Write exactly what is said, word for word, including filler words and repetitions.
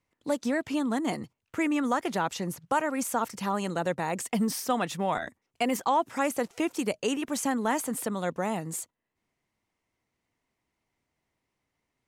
Like European linen, premium luggage options, buttery soft Italian leather bags, and so much more. And is all priced at fifty to eighty percent less than similar brands.